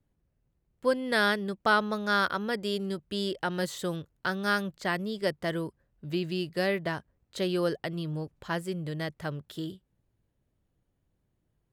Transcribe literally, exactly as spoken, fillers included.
ꯄꯨꯟꯅ ꯅꯨꯄꯥ ꯃꯉꯥ ꯑꯃꯗꯤ ꯅꯨꯄꯤ ꯑꯃꯁꯨꯡ ꯑꯉꯥꯡ ꯆꯅꯤꯒ ꯇꯔꯨꯛ ꯕꯤꯕꯤꯒꯔꯗ ꯆꯌꯣꯜ ꯑꯅꯤꯃꯨꯛ ꯐꯥꯖꯤꯟꯗꯨꯅ ꯊꯝꯈꯤ꯫